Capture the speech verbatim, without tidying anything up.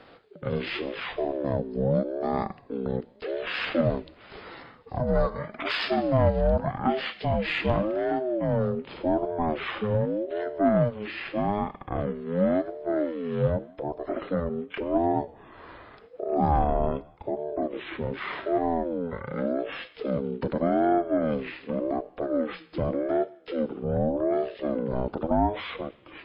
diseñadora Leticia. Una diseñadora está saliendo información diversa. Ayer veía, por ejemplo, la conversación esta entre redes de la periodista Leti Robles de la Rosa,